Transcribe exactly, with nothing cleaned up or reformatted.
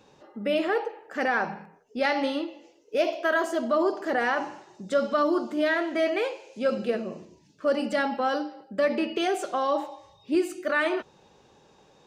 बेहद खराब यानी एक तरह से बहुत खराब जो बहुत ध्यान देने योग्य हो। For example the details of his crime